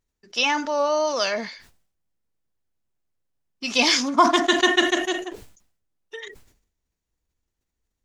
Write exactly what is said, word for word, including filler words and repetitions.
gamble or you gamble?